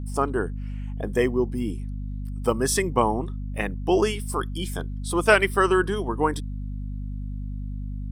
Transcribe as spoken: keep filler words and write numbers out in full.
Thunder, and they will be The Missing Bone and Bully for Ethan. So without any further ado, we're going to